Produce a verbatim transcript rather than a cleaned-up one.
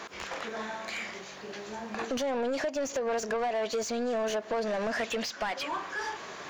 Джой, мы не хотим с тобой разговаривать, извини, уже поздно, мы хотим спать.